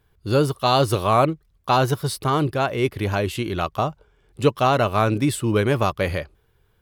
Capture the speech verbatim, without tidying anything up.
Zhezkazgan Kazakhstan کا ایک رہائشی علاقہ جو قاراغاندا صوبہ میں واقع ہے.